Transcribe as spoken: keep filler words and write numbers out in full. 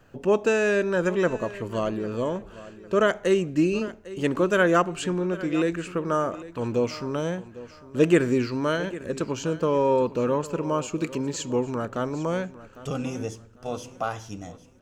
Οπότε ναι, δεν βλέπω κάποιο value εδώ. Τώρα έι ντι, γενικότερα η άποψή μου είναι ότι οι Lakers πρέπει να τον δώσουν. Δεν κερδίζουμε. Έτσι όπως είναι το, το roster μας, ούτε κινήσεις μπορούμε να κάνουμε. Τον είδες πως πάχινε